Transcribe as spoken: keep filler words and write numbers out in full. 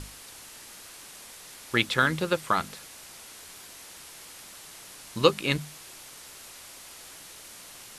Return to the front. Look in